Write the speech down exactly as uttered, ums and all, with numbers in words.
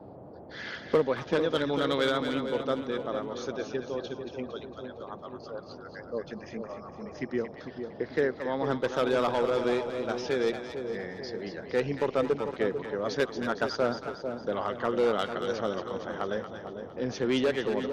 Bueno, pues este año tenemos una novedad muy importante para los setecientos ochenta y cinco ayuntamientos andaluces, setecientos ochenta y cinco municipios, es que vamos a empezar ya las obras de la sede de Sevilla, que es importante porque, porque va a ser una casa de los alcaldes, de la alcaldesa, de los concejales en Sevilla, que como